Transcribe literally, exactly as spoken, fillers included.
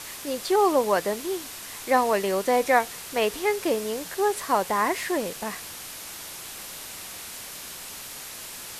你救了我的命，让我留在这儿，每天给您割草打水吧。